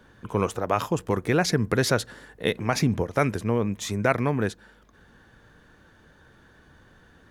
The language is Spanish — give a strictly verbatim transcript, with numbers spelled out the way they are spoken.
con los trabajos? ¿Por qué las empresas eh, más importantes, no, sin dar nombres,